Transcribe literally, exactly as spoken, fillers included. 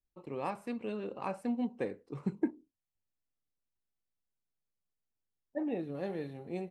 outro, há sempre, há sempre um teto. É mesmo, é mesmo.